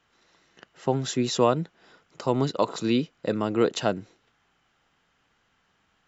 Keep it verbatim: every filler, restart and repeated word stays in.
Fong Swee Suan Thomas Oxley and Margaret Chan